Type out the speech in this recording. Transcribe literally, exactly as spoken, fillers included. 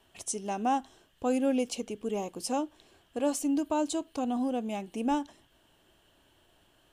जिल्लामा पहिरोले क्षति पुर्याएको छ र सिन्धुपाल्चोक, तनहुँ र म्याग्दीमा